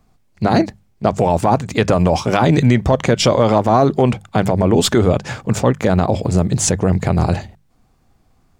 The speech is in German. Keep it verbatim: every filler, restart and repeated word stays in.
Nein? Na, worauf wartet ihr dann noch? Rein in den Podcatcher eurer Wahl und einfach mal losgehört. Und folgt gerne auch unserem Instagram-Kanal.